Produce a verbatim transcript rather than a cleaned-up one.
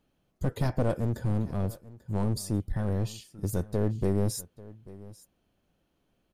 Per capita income of Vormsi Parish is the third biggest